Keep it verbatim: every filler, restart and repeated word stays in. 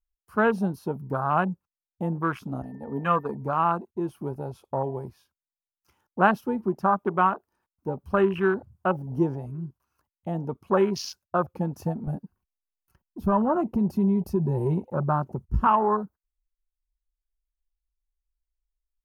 presence of God in verse nine, that we know that God is with us always. Last week we talked about the pleasure of giving and the place of contentment. So I want to continue today about the power